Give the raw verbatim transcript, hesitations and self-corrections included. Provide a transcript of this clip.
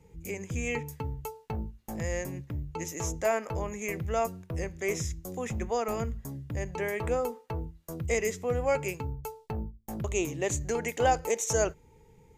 in here, and this is done on here block, and place push the button, and there you go, it is fully working. Okay, let's do the clock itself.